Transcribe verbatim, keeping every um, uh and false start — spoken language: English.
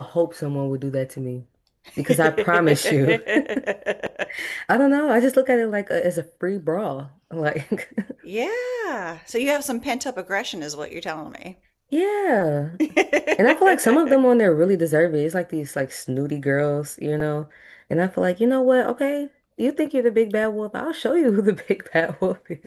I hope someone would do that to me because I promise you, I don't know. I just look at it like a, as a free brawl. Like, Yeah. So you have some pent-up aggression is what you're telling me. yeah. And I feel like some of them on there really deserve it. It's like these like snooty girls, you know? And I feel like, you know what? Okay, you think you're the big bad wolf. I'll show you who the big bad wolf is.